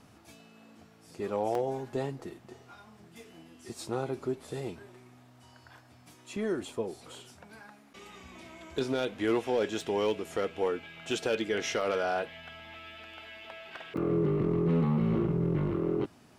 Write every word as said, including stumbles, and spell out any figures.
get all dented. It's not a good thing. Cheers, folks. Isn't that beautiful? I just oiled the fretboard. Just had to get a shot of that.